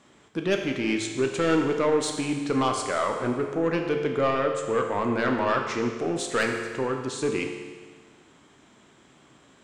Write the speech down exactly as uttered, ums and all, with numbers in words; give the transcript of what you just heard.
The deputies returned with all speed to Moscow and reported that the guards were on their march in full strength toward the city.